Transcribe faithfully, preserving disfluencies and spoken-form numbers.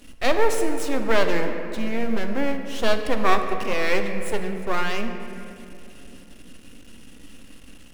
Ever since your brother, do you remember, shoved him off the carriage and sent him flying?